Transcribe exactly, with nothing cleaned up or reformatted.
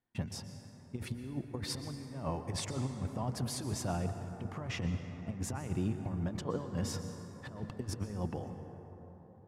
If you or someone you know is struggling with thoughts of suicide, depression, anxiety, or mental illness, help is available.